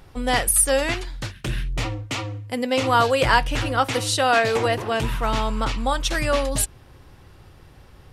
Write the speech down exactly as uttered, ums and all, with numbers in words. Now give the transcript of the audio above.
on that soon. In the meanwhile, we are kicking off the show with one from Montreal's